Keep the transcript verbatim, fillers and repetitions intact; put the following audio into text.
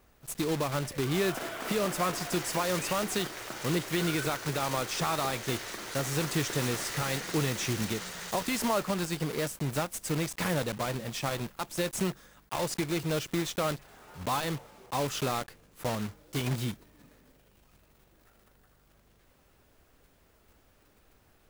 die Oberhand behielt. vierundzwanzig zu zweiundzwanzig und nicht wenige sagten damals, schade eigentlich, dass es im Tischtennis kein Unentschieden gibt. Auch diesmal konnte sich im ersten Satz zunächst keiner der beiden entscheidend absetzen. Ausgeglichener Spielstand beim Aufschlag von Ding Yi.